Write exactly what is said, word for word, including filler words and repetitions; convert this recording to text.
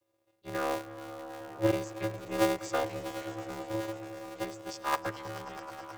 you know, it's been really exciting. There's this opportunity